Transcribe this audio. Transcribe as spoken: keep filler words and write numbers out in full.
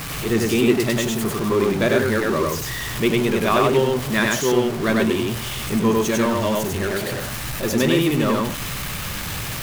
It has gained attention for promoting better hair growth, making it a valuable natural remedy in both general health and hair care. As many of you know,